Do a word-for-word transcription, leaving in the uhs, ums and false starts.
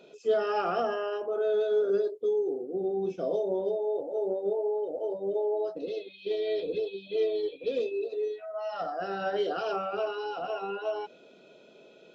श्यामर तू शो देवाया